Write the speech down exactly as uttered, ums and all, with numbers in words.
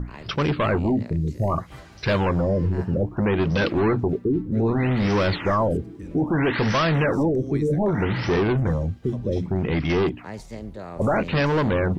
twenty-five weeks in the past. Tamela Mann has an estimated net worth of eight million U S dollars, which is a combined net worth with her husband, David Mills, since nineteen eighty-eight. About Tamela Mann's